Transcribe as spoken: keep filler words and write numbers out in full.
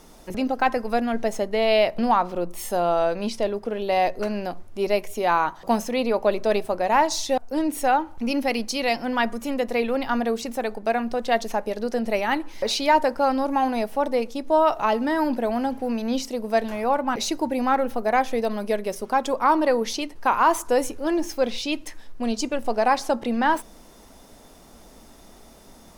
Din păcate, guvernul P S D nu a vrut să miște lucrurile în direcția construirii ocolitorii Făgăraș, însă, din fericire, în mai puțin de trei luni am reușit să recuperăm tot ceea ce s-a pierdut în trei ani și iată că, în urma unui efort de echipă al meu, împreună cu miniștrii guvernului Orban și cu primarul Făgărașului, domnul Gheorghe Sucaciu, am reușit ca astăzi, în sfârșit, municipiul Făgăraș să primească